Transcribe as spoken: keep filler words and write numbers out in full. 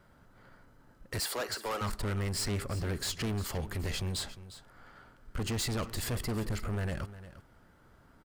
is flexible enough to remain safe under extreme fault conditions, produces up to fifty litres per minute